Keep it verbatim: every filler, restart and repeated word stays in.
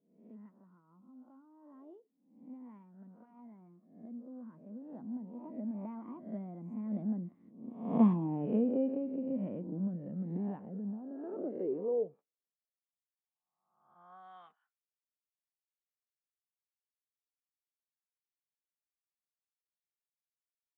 hoặc là họ không có lấy, nên là mình qua là bên tour họ sẽ hướng dẫn mình cái cách để mình download app về làm sao để mình cài cái cái cái cái, cái thẻ của mình để mình đi lại bên đó, nó rất là tiện luôn.